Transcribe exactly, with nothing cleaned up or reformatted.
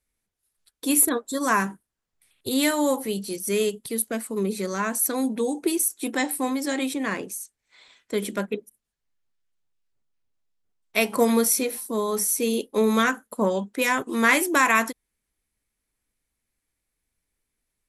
que são de lá. E eu ouvi dizer que os perfumes de lá são dupes de perfumes originais. Então, tipo, aquele- é como se fosse uma cópia mais barata.